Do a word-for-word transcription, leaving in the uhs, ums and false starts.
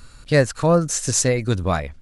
Yeah, it's called to say goodbye.